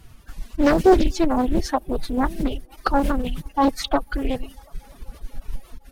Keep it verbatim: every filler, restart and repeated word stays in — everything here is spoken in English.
Another reason always supports one name: economy, livestock rearing.